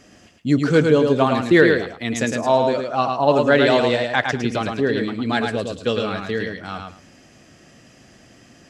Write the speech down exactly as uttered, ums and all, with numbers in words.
you, you could build it on Ethereum. And since all the, uh, all the already all the activities on Ethereum, you might as well just build it on Ethereum. Uh,